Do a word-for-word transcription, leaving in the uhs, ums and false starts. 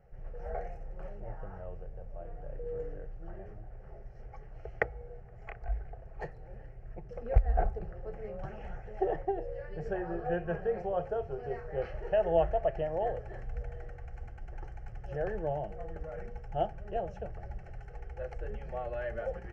Let them know that the bike bag's right there. You're gonna have to put me one on. You say the, the, the thing's locked up. The, the, the pedal locked up. I can't roll it. Jerry wrong. Are we ready? Huh? Yeah, let's go. That's the new model I have after.